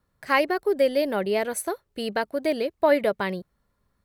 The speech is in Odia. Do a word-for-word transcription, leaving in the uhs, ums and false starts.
ଖାଇବାକୁ ଦେଲେ ନଡ଼ିଆ ରସ, ପିଇବାକୁ ଦେଲେ ପଇଡ଼ ପାଣି ।